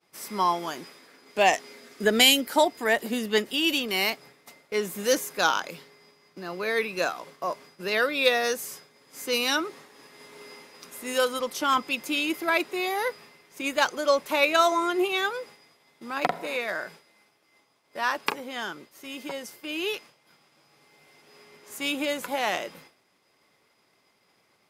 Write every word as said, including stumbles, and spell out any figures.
small one. But the main culprit who's been eating it is this guy. Now, where'd he go? Oh, there he is. See him? See those little chompy teeth right there? See that little tail on him? Right there. That's him. See his feet? See his head?